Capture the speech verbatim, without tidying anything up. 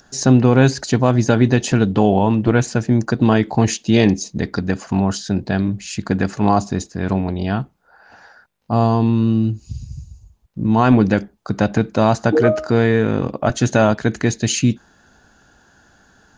să-mi doresc ceva vis-a-vis de cele două. Îmi doresc să fim cât mai conștienți de cât de frumoși suntem și cât de frumoasă este România. Um, mai mult decât atât, asta cred că acesta cred că este și